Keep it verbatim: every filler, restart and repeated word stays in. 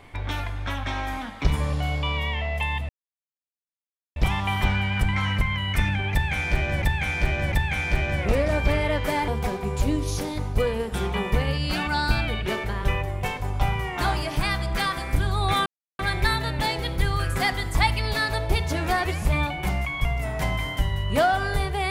You're